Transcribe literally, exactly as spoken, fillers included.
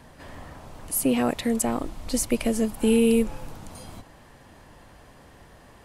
see how it turns out, just because of the